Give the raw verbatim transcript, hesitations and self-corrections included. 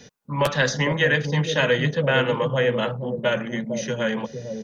ما تصمیم گرفتیم شرایط برنامه‌های محبوب بر روی گوشی‌های